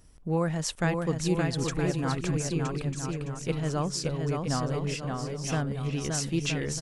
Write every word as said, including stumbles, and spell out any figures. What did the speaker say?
War has frightful beauties which we have not conceived. It has also, we acknowledge, some hideous features